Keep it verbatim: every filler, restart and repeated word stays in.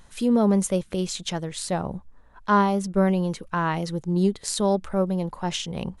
A few moments they faced each other so, eyes burning into eyes with mute soul probing and questioning.